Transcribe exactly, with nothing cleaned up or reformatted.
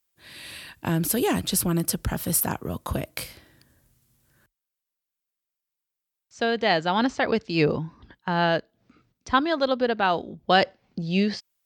Um, so yeah, just wanted to preface that real quick. So Des, I want to start with you. Uh, tell me a little bit about what you